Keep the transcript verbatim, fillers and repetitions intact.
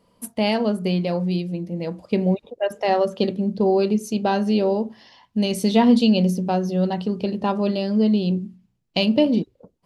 as telas dele ao vivo, entendeu? Porque muitas das telas que ele pintou, ele se baseou nesse jardim, ele se baseou naquilo que ele estava olhando ali. É imperdível.